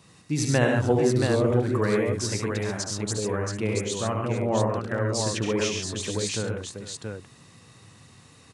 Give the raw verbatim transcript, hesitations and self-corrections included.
These men, hold these men to the grave and sacred tasks in which they were engaged, thought no more of the perilous situation in which they stood.